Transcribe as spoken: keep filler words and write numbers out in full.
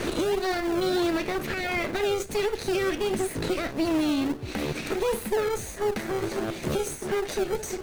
evil and mean like a pirate, but he's too cute. He just can't be mean. He smells so good. He's so cute.